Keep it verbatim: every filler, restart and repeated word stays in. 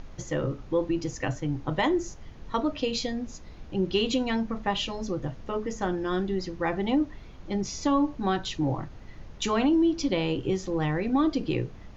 episode, we'll be discussing events, publications, engaging young professionals with a focus on non-dues revenue, and so much more. Joining me today is Larry Montague,